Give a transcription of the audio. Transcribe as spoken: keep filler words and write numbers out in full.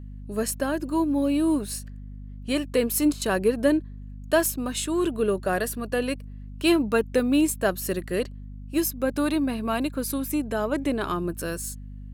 وۄستاد گوٚو مویوٗس ییٚلہ تٔمۍ سٕنٛدۍ شٲگردن تس مشہوٗر گلوکارس متعلق کٮ۪نٛہہ بدتمیز تبصرٕ کٔرۍ یس بطور مہمان خصوصی دعوت دنہٕ آمٕژ ٲس۔